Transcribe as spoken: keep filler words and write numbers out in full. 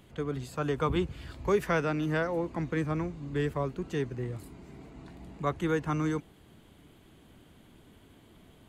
Table हिस्सा लेकर भी कोई फ़ायदा नहीं है, वो कंपनी थानू बेफालतू चेप देगा। बाकी भाई थानू जो